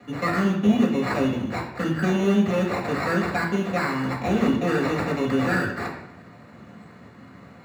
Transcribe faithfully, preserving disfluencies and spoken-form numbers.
Define feasible savings from premium goods to first stopping flies and irresistible desserts.